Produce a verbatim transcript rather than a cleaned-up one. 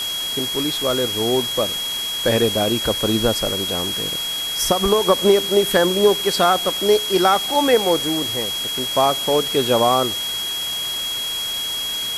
लेकिन पुलिस वाले रोड पर पहरेदारी का फरीज़ा सर अंजाम दे रहे हैं। सब लोग अपनी अपनी फैमिलियों के साथ अपने इलाकों में मौजूद हैं, लेकिन पाक फ़ौज के जवान